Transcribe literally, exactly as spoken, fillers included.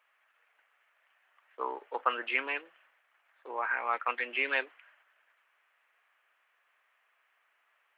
So open the Gmail. So I have an account in Gmail.